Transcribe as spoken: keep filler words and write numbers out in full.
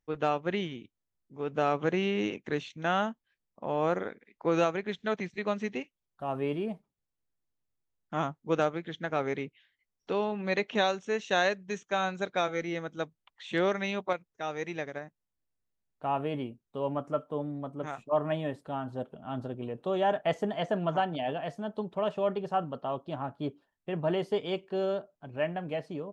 गोदावरी। गोदावरी कृष्णा और गोदावरी कृष्णा और तीसरी कौन सी थी? कावेरी। हाँ, गोदावरी कृष्णा कावेरी। तो मेरे ख्याल से शायद इसका आंसर कावेरी है, मतलब श्योर नहीं हो पर कावेरी लग रहा है। कावेरी तो मतलब तुम मतलब हाँ। श्योर नहीं हो इसका आंसर आंसर के लिए? तो यार ऐसे न, ऐसे मजा हाँ। नहीं आएगा, ऐसे ना तुम थोड़ा श्योरिटी के साथ बताओ कि हाँ कि फिर भले से एक रैंडम गैस ही हो